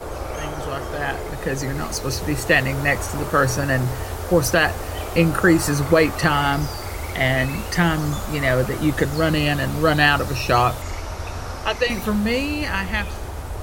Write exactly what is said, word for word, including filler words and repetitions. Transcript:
things like that, because you're not supposed to be standing next to the person, and of course that increases wait time and time, you know, that you could run in and run out of a shop. I think for me, I have